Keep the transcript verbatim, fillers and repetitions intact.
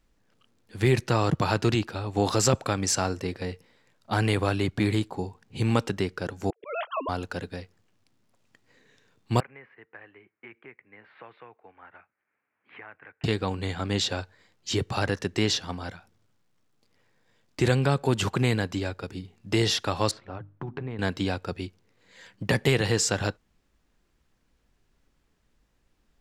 ویرتا اور بہادری کا وہ غضب کا مثال دے گئے، آنے والی پیڑھی کو ہمت دے کر وہ بڑا کمال کر گئے۔ مرنے سے پہلے ایک ایک نے سو سو کو مارا، یاد رکھے گا انہیں ہمیشہ یہ بھارت دیش ہمارا۔ ترنگا کو جھکنے نہ دیا کبھی، دیش کا حوصلہ ٹوٹنے نہ دیا کبھی، ڈٹے رہے سرحد